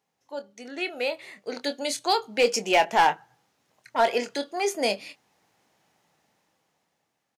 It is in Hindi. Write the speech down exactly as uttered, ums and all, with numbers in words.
को दिल्ली में इल्तुतमिश को बेच दिया था और इल्तुतमिश ने